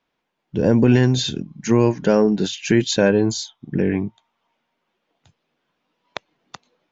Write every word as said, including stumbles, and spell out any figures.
The ambulance drove down the street, sirens blaring.